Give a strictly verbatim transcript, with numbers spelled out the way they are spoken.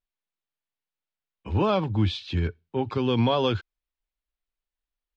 В августе около малых